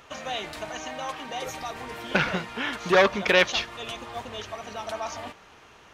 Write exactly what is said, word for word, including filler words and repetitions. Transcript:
Velho, tá parecendo The Walking Dead esse bagulho aqui, velho. The Walking Craft. Pra fazer uma gravação.